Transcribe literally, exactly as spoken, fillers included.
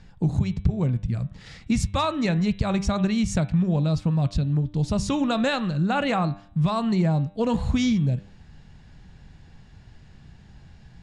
och skit på er lite grann. I Spanien gick Alexander Isak mållös från matchen mot Osasuna, men La Real vann igen och de skiner.